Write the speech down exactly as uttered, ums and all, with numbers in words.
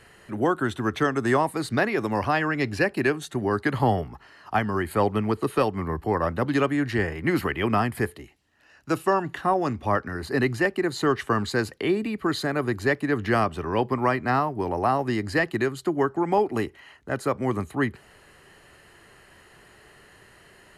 Workers to return to the office. Many of them are hiring executives to work at home. I'm Murray Feldman with the Feldman Report on W W J News Radio nine fifty. The firm Cowen Partners, an executive search firm, says eighty percent of executive jobs that are open right now will allow the executives to work remotely. That's up more than three